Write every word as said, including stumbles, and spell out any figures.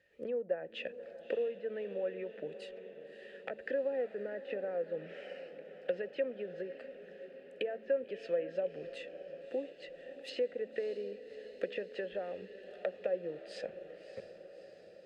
Неудача, пройденный молью путь, открывает иначе разум, затем язык, и оценки свои забудь. Пусть все критерии по чертежам остаются.